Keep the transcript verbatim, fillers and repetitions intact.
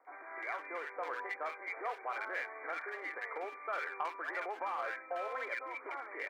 The Outdoor Summer Kickoff you don't want to miss. Country music, cold starters, unforgettable vibes, only at Beacon Six.